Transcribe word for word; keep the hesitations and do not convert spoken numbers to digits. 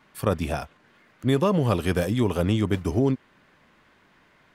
مفردها. نظامها الغذائي الغني بالدهون